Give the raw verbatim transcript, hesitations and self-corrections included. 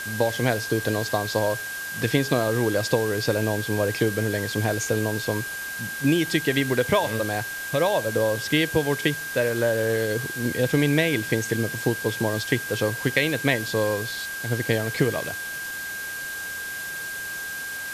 var som helst ute någonstans och har, det finns några roliga stories eller någon som var i klubben hur länge som helst eller någon som ni tycker vi borde prata mm. med, hör av er då. Skriv på vår Twitter eller jag tror min mail finns till och med på Fotbollsmorgons Twitter, så skicka in ett mail så kanske vi kan göra något kul av det.